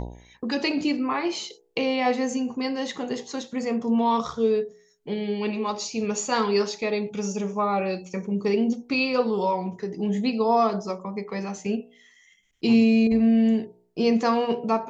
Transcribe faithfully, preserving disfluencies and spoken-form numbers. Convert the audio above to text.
O que eu tenho tido mais é, às vezes, encomendas quando as pessoas, por exemplo, morre um animal de estimação e eles querem preservar, por exemplo, um bocadinho de pelo ou um bocadinho, uns bigodes ou qualquer coisa assim. E, e então dá,